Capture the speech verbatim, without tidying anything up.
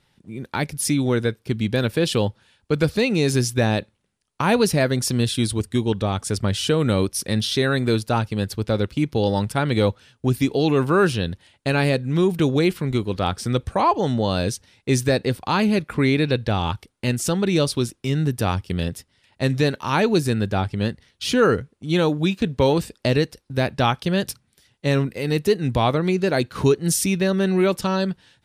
you know, I could see where that could be beneficial. But the thing is, is that I was having some issues with Google Docs as my show notes and sharing those documents with other people a long time ago with the older version, and I had moved away from Google Docs. And the problem was is that if I had created a doc and somebody else was in the document and then I was in the document, sure, you know, we could both edit that document, and and it didn't bother me that I couldn't see them in real time.